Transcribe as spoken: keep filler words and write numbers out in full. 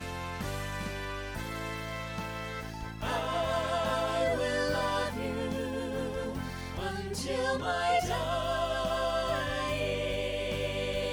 I will love you until my dying